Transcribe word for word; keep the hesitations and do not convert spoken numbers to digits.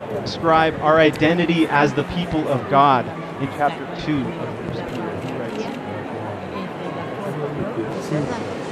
describe our identity as the people of God in chapter two of First Peter. He writes,